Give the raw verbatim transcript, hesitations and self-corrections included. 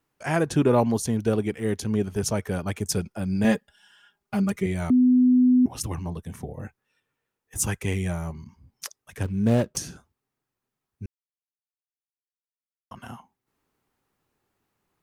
attitude that almost seems delegate air to me, that there's like a, like it's a, a net and like a, um, what's the word I'm looking for? It's like a, um, like a net. Oh no.